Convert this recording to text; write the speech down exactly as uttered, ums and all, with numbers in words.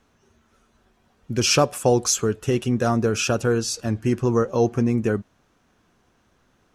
The shop folks were taking down their shutters and people were opening their